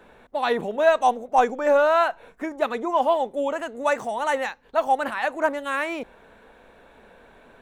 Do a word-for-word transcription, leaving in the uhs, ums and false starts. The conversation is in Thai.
ปล่อยผมเมื่อปล่อยปล่อยกูไปเถอะคืออย่ามายุ่งกับห้องของกูถ้าเกิดกูไว้ของอะไรเนี่ยแล้วของมันหายแล้วกูทำยังไง